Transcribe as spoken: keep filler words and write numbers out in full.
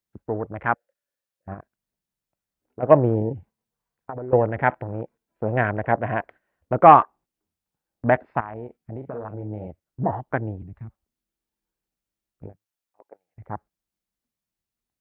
สปูดนะครับนะแล้วก็มีอาบัลโลนนะครับตรงนี้สวยงามนะครับนะฮะแล้วก็แบ็กไซด์อันนี้เป็นลามิเนตมอฮอกกานีนะครับนะครับ